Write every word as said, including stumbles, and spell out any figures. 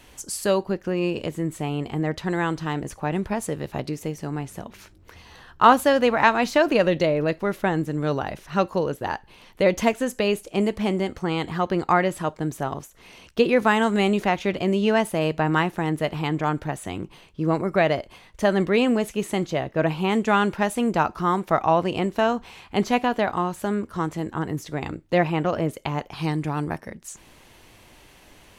so quickly. It's insane. And their turnaround time is quite impressive, if I do say so myself. Also, they were at my show the other day, like we're friends in real life. How cool is that? They're a Texas-based independent plant helping artists help themselves. Get your vinyl manufactured in the U S A by my friends at Hand Drawn Pressing. You won't regret it. Tell them Brie and Whiskey sent you. Go to hand drawn pressing dot com for all the info and check out their awesome content on Instagram. Their handle is at Hand Drawn Records.